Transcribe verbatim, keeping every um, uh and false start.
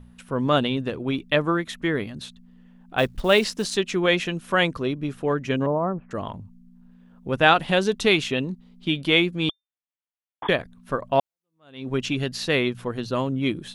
for money that we ever experienced, I placed the situation frankly before General Armstrong. Without hesitation, he gave me a check for all the money which he had saved for his own use.